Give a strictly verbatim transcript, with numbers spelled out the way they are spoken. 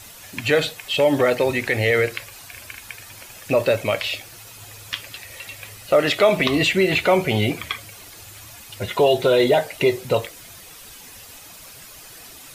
Just some rattle, you can hear it. Not that much. So this company, the Swedish company, it's called uh, Jaktkit dot